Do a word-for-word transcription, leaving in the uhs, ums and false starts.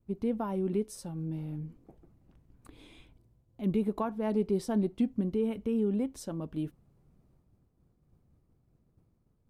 det var jo lidt som... Øh, det kan godt være, at det, det er sådan lidt dybt, men det, det er jo lidt som at blive